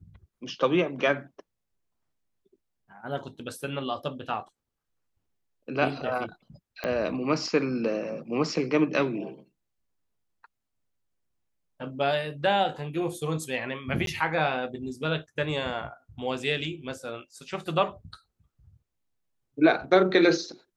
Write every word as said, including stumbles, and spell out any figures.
مش طبيعي بجد. انا كنت بستنى اللقطات بتاعته. لا يبدع آه فيه. آه ممثل آه ممثل جامد قوي. طب ده كان جيم اوف ثرونز، يعني ما فيش حاجه بالنسبه لك تانية موازيه ليه؟ مثلا شفت دارك؟ لا دارك لسه.